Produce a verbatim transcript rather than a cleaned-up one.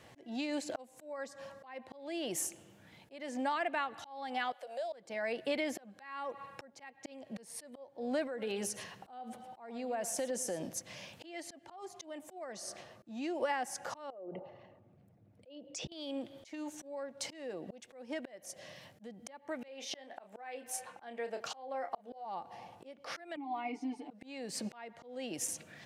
use of force by police. It is not about calling out the military. It is about protecting the civil liberties of our U S citizens. He is supposed to enforce U S Code eighteen two forty-two, which prohibits the deprivation of rights under the color of law. It criminalizes abuse by police.